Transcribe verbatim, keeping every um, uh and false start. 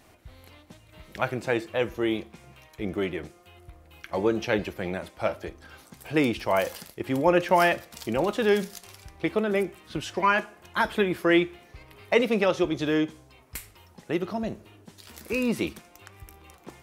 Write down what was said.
I can taste every ingredient. I wouldn't change a thing, that's perfect. Please try it. If you want to try it, you know what to do. Click on the link, subscribe, absolutely free. Anything else you want me to do, leave a comment. Easy.